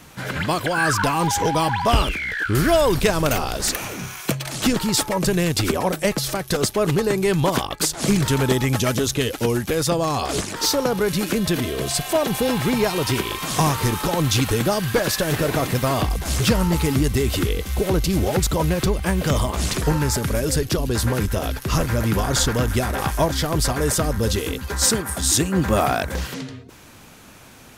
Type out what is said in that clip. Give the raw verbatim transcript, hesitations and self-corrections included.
बकवास डांस होगा बंद, रोल कैमरास, क्योंकि स्पॉन्टेनिटी और एक्स फैक्टर्स पर मिलेंगे मार्क्स, इंटिमिडेटिंग जजेस के उल्टे सवाल, celebrity interviews, fun field reality. आखिर कौन जीतेगा बेस्ट एंकर का खिताब? जानने के लिए देखिए quality walls Cornetto anchor Hunt उन्नीस अप्रैल से चौबीस मई तक, हर रविवार सुबह ग्यारह और शाम साढ़े सात बजे, सिर्फ जिंग पर।